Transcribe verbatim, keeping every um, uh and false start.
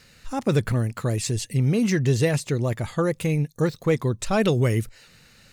top of the current crisis, a major disaster like a hurricane, earthquake, or tidal wave